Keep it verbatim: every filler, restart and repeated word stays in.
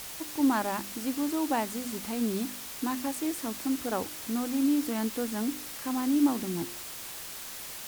सुकुमारआ जिगुजौ बाजि जिथाइनि माखासे सावथुनफोराव नलिनी जयन्तजों खामानि मावदोंमोन।